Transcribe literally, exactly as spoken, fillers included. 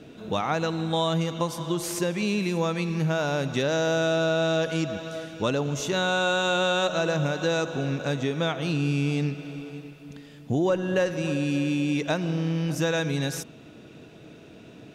وعلى الله قصد السبيل ومنها جائر ولو شاء لهداكم أجمعين هو الذي أنزل من السماء